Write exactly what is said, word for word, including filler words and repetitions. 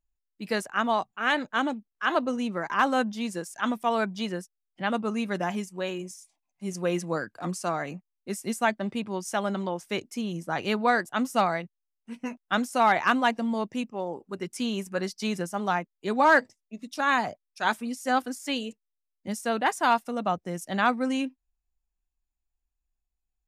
because I'm a, I'm, I'm a, I'm a believer. I love Jesus. I'm a follower of Jesus, and I'm a believer that his ways, his ways work. I'm sorry. It's, it's like them people selling them little fit teas. Like, it works. I'm sorry. I'm sorry. I'm like them little people with the teas, but it's Jesus. I'm like, it worked. You could try it. Try for yourself and see. And so that's how I feel about this. And I really,